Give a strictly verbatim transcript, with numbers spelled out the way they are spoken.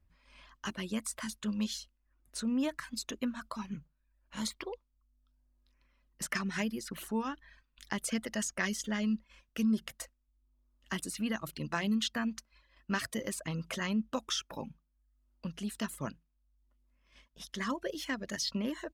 Aber jetzt hast du mich. Zu mir kannst du immer kommen. Hörst du?« Es kam Heidi so vor, als hätte das Geißlein genickt. Als es wieder auf den Beinen stand, machte es einen kleinen Bocksprung und lief davon. »Ich glaube, ich habe das Schneehöppli